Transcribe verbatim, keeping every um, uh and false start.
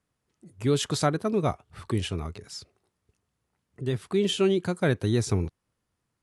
凝縮されたのが福音書なわけです。で、福音書に書かれたイエス様の